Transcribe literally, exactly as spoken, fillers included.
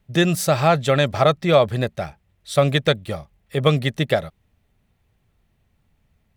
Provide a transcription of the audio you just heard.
ଦିନ୍ ଶାହା ଜଣେ ଭାରତୀୟ ଅଭିନେତା, ସଙ୍ଗୀତଜ୍ଞ ଏବଂ ଗୀତିକାର ।